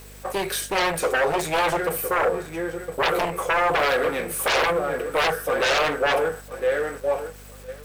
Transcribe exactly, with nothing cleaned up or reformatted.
The experience of all his years at the fort, working coal mining in fire and earth and air and water,